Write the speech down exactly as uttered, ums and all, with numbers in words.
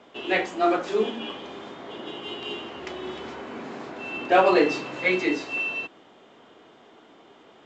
Next, number two. Double H, H H.